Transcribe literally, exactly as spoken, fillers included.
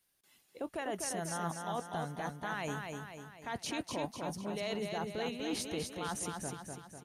Eu quero adicionar Otan Gatai Kachiko às mulheres da playlist clássica.